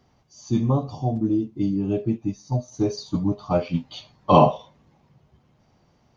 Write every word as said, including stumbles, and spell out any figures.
Ses mains tremblaient et il répétait sans cesse ce mot tragique: or.